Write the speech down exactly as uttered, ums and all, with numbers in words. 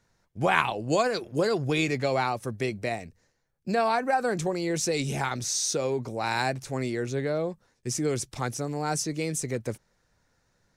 Wow, what a, what a way to go out for Big Ben. No, I'd rather in twenty years say, yeah, I'm so glad twenty years ago the Steelers punted on the last two games to get the